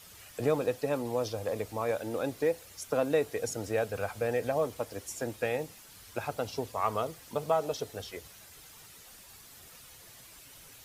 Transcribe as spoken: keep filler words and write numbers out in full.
اليوم الاتهام الموجه لك معايا انه انت استغليتي اسم زياد الرحباني لهون فتره السنتين لحتى نشوف عمل، بس بعد ما شفنا شيء.